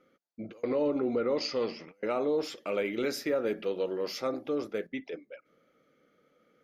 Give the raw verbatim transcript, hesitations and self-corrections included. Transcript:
Donó numerosos regalos a la iglesia de Todos los Santos de Wittenberg.